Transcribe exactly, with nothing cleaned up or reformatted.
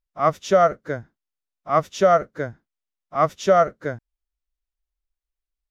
овчарка, овчарка, овчарка.